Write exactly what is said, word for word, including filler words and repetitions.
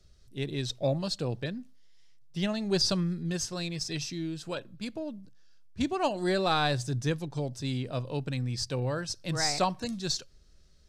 It is almost open, dealing with some miscellaneous issues. What people people don't realize the difficulty of opening these stores, and right. something just